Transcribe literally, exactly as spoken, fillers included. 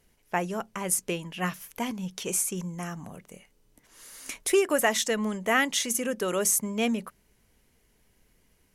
و یا از بین رفتن کسی نمرده. توی گذشته موندن چیزی رو درست نمی کنه.